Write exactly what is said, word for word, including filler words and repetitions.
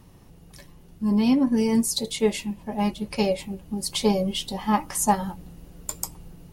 The name of the institution for education was changed to Hak-San.